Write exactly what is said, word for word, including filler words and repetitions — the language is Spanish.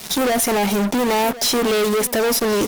giras en Argentina, Chile y Estados Unidos.